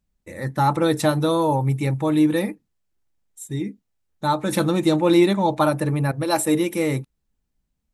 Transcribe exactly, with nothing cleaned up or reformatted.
Estaba aprovechando mi tiempo libre, ¿sí? Estaba aprovechando mi tiempo libre como para terminarme la serie que